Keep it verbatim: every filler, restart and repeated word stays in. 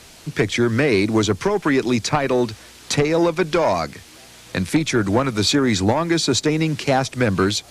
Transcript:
The picture made was appropriately titled Tale of a Dog and featured one of the series' longest sustaining cast members,